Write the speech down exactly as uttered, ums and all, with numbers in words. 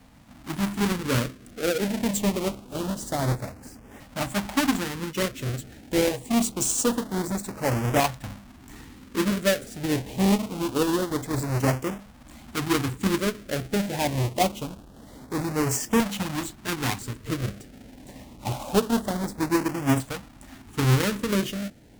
If you feel it right, uh, if you're concerned about any side effects. Now, for cortisone injections, there are a few specific reasons to call your doctor. If you've got severe pain in the area which was injected, if you have a fever or think you have an infection, if you notice skin changes or loss of pigment. I hope you find this video to be useful. For more information,